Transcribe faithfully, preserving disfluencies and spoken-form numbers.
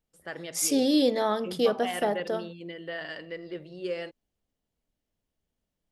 starmi a piedi Sì, no, e un anch'io, po' perfetto. perdermi nel- nelle vie